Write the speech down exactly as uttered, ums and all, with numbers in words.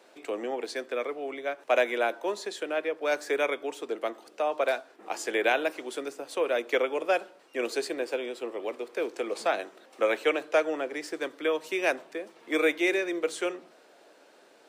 el mismo presidente de la República, para que la concesionaria pueda acceder a recursos del Banco Estado para acelerar la ejecución de estas obras. Hay que recordar, yo no sé si es necesario que yo se lo recuerde a ustedes, ustedes lo saben, la región está con una crisis de empleo gigante y requiere de inversión